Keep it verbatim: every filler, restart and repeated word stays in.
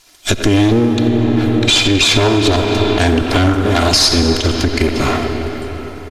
At the end, she shows up and apparently asks him to forgive her.